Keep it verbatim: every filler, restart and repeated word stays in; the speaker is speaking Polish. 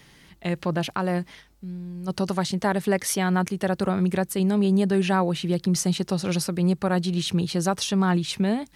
podasz, ale no to, to właśnie ta refleksja nad literaturą emigracyjną, jej niedojrzałość i w jakimś sensie to, że sobie nie poradziliśmy i się zatrzymaliśmy,